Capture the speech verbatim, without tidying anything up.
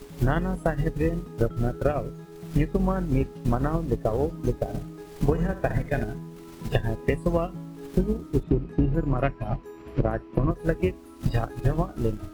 नानासाहेब रघुनाथराव ᱧᱩᱛᱩᱢᱟᱱ ᱢᱤᱫ ᱢᱟᱱᱟᱣ ᱞᱮᱠᱟᱣ ᱞᱮᱠᱟ ᱵᱚᱭᱦᱟ ᱛᱟᱦᱮᱸ ᱠᱟᱱᱟ ᱡᱟᱦᱟᱸᱭ ᱯᱮᱥᱣᱟ ᱦᱩᱲᱩ ᱩᱥᱩᱞ ᱩᱭᱦᱟᱹᱨ ᱢᱟᱨᱟᱴᱷᱟ ᱨᱟᱡᱽ ᱯᱚᱱᱚᱛ ᱞᱟᱹᱜᱤᱫ ᱡᱷᱟᱜ ᱡᱷᱟᱣᱟᱜ ᱞᱮᱱᱟ।